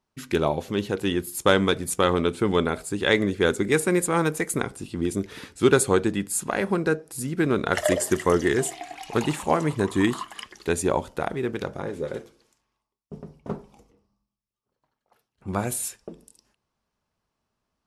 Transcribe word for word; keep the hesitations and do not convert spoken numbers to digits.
gelaufen. Ich hatte jetzt zweimal die zweihundertfünfundachtzig. Eigentlich wäre also gestern die zweihundertsechsundachtzig gewesen, so dass heute die zweihundertsiebenundachtzigste Folge ist. Und ich freue mich natürlich, dass ihr auch da wieder mit dabei seid. Was